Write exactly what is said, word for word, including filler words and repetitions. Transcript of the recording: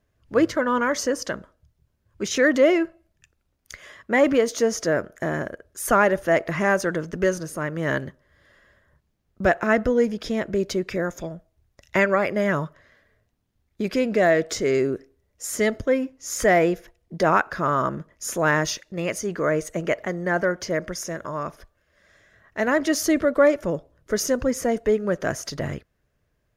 We turn on our system. We sure do. Maybe it's just a, a side effect, a hazard of the business I'm in. But I believe you can't be too careful. And right now, you can go to simplysafe.com slash Nancy Grace and get another ten percent off. And I'm just super grateful for Simply Safe being with us today.